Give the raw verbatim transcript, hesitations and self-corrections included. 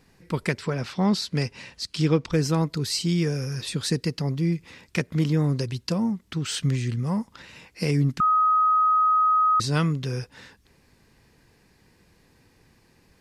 pour quatre fois la France, mais ce qui représente aussi euh, sur cette étendue quatre millions d'habitants, tous musulmans, et une p*** de